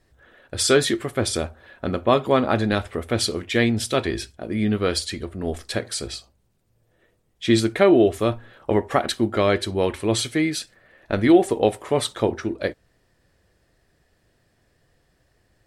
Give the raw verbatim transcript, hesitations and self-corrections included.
Associate Professor and the Bhagwan Adinath Professor of Jain Studies at the University of North Texas. She is the co-author of A Practical Guide to World Philosophies and the author of Cross-Cultural Ex-